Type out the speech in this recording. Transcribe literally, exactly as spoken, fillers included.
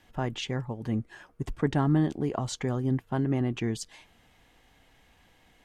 shareholding with predominantly Australian fund managers